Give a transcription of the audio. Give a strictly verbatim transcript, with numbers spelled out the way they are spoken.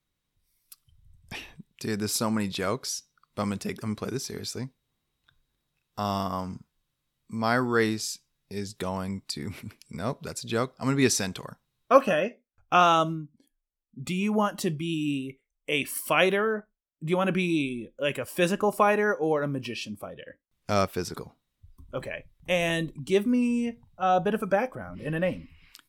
Dude, there's so many jokes, but I'm gonna take. I'm gonna play this seriously. Um, my race is going to. Nope, that's a joke. I'm gonna be a centaur. Okay. Um, do you want to be a fighter? Do you want to be like a physical fighter or a magician fighter? Uh, physical. Okay. And give me a bit of a background and a name.